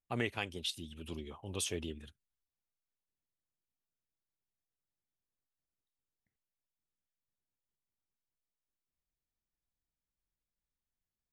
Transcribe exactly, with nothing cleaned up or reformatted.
Amerikan gençliği gibi duruyor. Onu da söyleyebilirim.